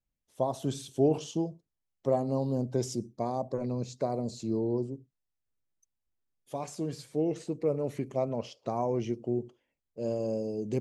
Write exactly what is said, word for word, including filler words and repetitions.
faço esforço para não me antecipar, para não estar ansioso, faço um esforço para não ficar nostálgico,